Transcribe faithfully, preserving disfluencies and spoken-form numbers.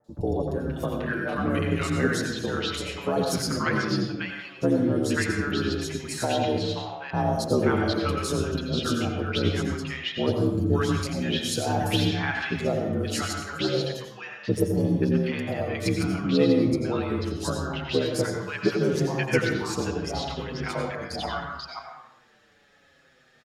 Bulletin Thunder America's Nurses First Crisis in the Making. Train nurses to be solved. As COVID to certain nursing applications. Working conditions for staff to drive nurses to quit. If the pandemic is receiving millions of workers or sick clicks, if there's lots of these stories out there, it's hard.